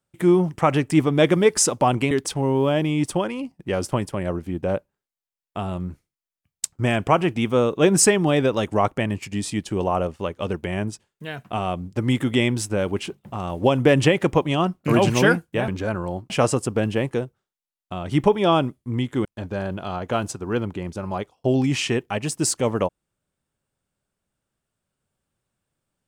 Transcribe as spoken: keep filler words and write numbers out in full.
Project Diva Megamix up on Game twenty twenty. Yeah, it was twenty twenty. I reviewed that. Um, man, Project Diva, like in the same way that like Rock Band introduced you to a lot of like other bands. Yeah. Um, the Miku games that which uh one Ben Janka put me on originally. Oh, sure. Yeah. In general, shouts out to Ben Janka. Uh, he put me on Miku, and then uh, I got into the rhythm games, and I'm like, holy shit! I just discovered a